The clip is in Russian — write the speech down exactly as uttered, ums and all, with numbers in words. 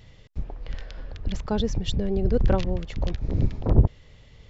расскажи смешной анекдот про вовочку